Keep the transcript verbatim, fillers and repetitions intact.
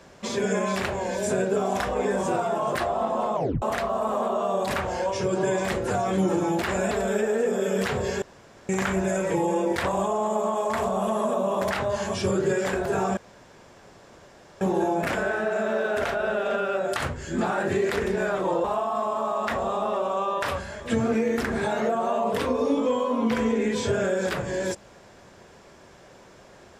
صدای زبان شده تمومه این قرآن شده تمومه مدینه قرآن تو این حیات میشه